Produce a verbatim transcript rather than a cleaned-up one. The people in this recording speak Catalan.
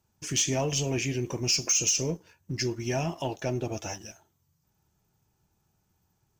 oficials elegiren com a successor Jovià al camp de batalla.